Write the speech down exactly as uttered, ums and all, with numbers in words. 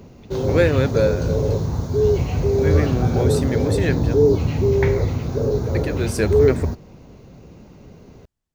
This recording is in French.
Ouais, ouais, bah, oui, oui, moi moi aussi, mais moi aussi j'aime bien. OK, bah, c'est la première fois